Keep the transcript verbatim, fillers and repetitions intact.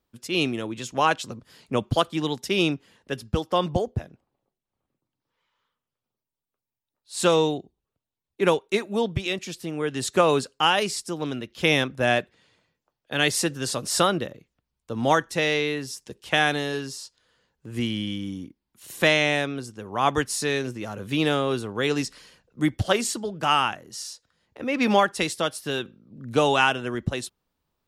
team. You know, we just watched them, you know, plucky little team that's built on bullpen. So, you know, it will be interesting where this goes. I still am in the camp that, and I said this on Sunday, the Martes, the Cannas, the Phams, the Robertsons, the Ottavinos, the Rayleys, replaceable guys. And maybe Marte starts to go out of the replaceable